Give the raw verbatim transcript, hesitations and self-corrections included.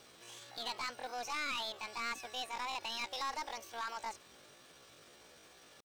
Intentàvem proposar i intentar sortir de vegades que tenim la pilota, però ens trobàvem moltes